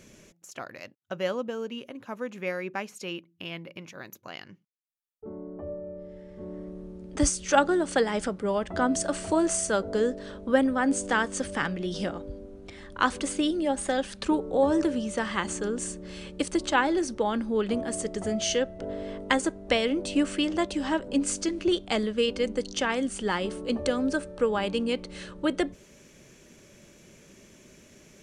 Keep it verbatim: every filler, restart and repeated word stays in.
started. Availability and coverage vary by state and insurance plan. The struggle of a life abroad comes a full circle when one starts a family here. After seeing yourself through all the visa hassles, if the child is born holding a citizenship, as a parent you feel that you have instantly elevated the child's life in terms of providing it with the